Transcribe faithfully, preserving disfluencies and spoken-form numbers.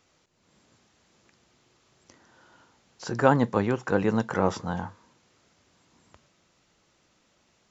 цыгане поют калина красная